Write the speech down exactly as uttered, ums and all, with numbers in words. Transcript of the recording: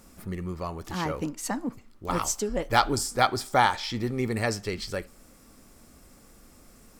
for me to move on with the show? I think so. Wow. Let's do it. That was that was fast. She didn't even hesitate. She's like,